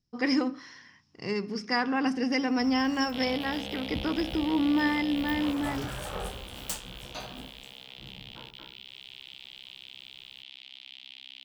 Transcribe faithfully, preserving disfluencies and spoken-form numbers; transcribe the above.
Creo, eh, buscarlo a las tres de la mañana, velas, creo que todo estuvo mal, mal, mal.